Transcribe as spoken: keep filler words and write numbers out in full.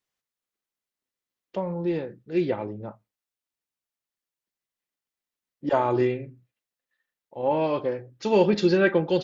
锻炼那个哑铃啊，哑铃。哦，OK，这个会出现在公共